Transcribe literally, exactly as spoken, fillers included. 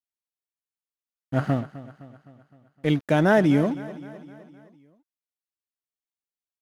Ajá. El canario